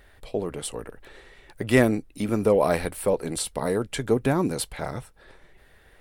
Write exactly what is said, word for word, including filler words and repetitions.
bipolar disorder. Again, even though I had felt inspired to go down this path,